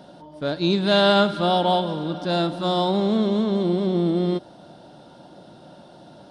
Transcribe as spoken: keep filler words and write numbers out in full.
فإذا فرغت فانصب